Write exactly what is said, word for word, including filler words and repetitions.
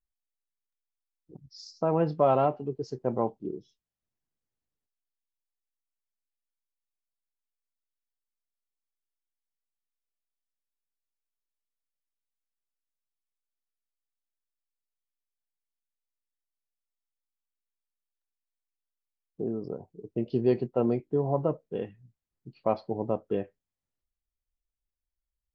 Sai mais barato do que você quebrar o pulso. Pois é. Eu tenho que ver aqui também que tem o rodapé. O que faz com o rodapé?